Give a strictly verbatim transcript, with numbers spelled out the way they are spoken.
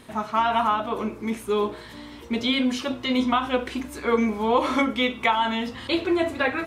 einfach Haare habe und mich so mit jedem Schritt, den ich mache, piekt's irgendwo, geht gar nicht. Ich bin jetzt wieder glücklich.